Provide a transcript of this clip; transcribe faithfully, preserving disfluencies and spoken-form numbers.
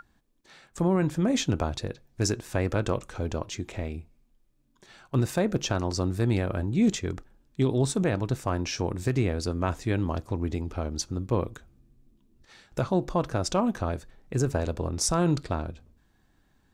For more information about it, visit faber dot co dot U K. On the Faber channels on Vimeo and YouTube, you'll also be able to find short videos of Matthew and Michael reading poems from the book. The whole podcast archive is available on SoundCloud.